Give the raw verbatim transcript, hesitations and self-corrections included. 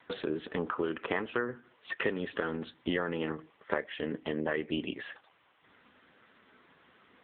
diagnoses include cancer, kidney stones, urinary infection, and diabetes.